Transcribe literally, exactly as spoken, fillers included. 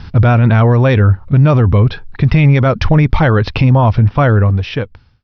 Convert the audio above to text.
About an hour later, another boat, containing about twenty pirates, came off and fired on the ship.